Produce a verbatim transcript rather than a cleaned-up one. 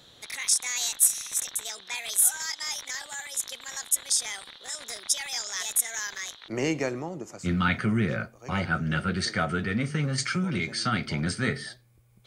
The crash diet. Stick to the old berries. Alright, mate, no worries. Give my love to Michelle. Will do. Cheerio, lad. Yeah, ta-ra, mate. Mais également de façon... In my career, I have never discovered anything as truly exciting as this.